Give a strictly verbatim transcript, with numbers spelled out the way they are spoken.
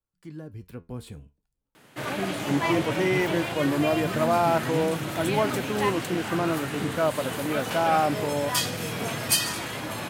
किल्लाभित्र पस्यौं। Porque cuando no había trabajo, al igual que tú, los fines de semana nos dedicaba para salir al campo.